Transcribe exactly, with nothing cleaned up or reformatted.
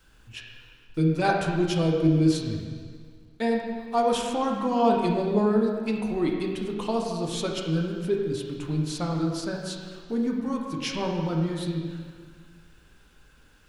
than that to which I had been listening, and I was far gone in a learned inquiry into the causes of such an unfitness between sound and sense, when you broke the charm of my musing.